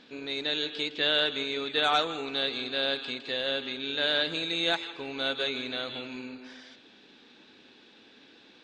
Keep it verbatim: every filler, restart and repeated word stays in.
من الكتاب يدعون إلى كتاب الله ليحكم بينهم